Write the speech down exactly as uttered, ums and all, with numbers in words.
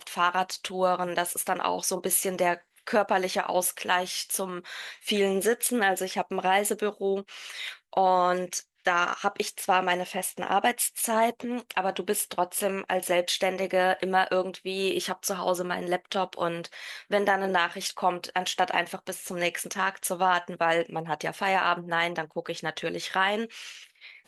Fahrradtouren. Das ist dann auch so ein bisschen der körperliche Ausgleich zum vielen Sitzen. Also ich habe ein Reisebüro und da habe ich zwar meine festen Arbeitszeiten, aber du bist trotzdem als Selbstständige immer irgendwie, ich habe zu Hause meinen Laptop und wenn da eine Nachricht kommt, anstatt einfach bis zum nächsten Tag zu warten, weil man hat ja Feierabend, nein, dann gucke ich natürlich rein.